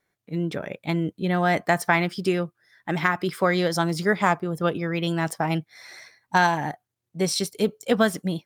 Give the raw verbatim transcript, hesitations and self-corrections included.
enjoy. And you know what? That's fine if you do. I'm happy for you. As long as you're happy with what you're reading, that's fine. Uh, this just, it, it wasn't me.